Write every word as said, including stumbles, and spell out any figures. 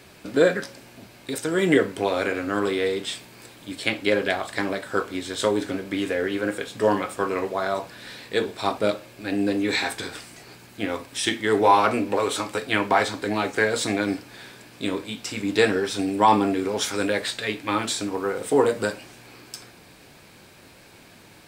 But if they're in your blood at an early age, you can't get it out. It's kind of like herpes. It's always going to be there. Even if it's dormant for a little while, it will pop up, and then you have to, you know, shoot your wad and blow something, you know, buy something like this, and then, you know, eat T V dinners and ramen noodles for the next eight months in order to afford it. But